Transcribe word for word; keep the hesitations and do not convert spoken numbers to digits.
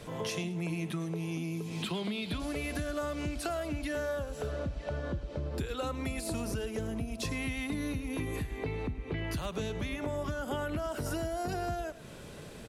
چی میدونی؟ تو میدونی دلم تنگه، دلم میسوزه یعنی چی؟ تب بی موقع هر لحظه